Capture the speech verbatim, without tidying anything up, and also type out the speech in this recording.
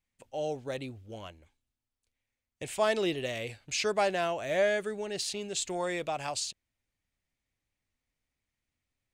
already won. And finally today, I'm sure by now everyone has seen the story about how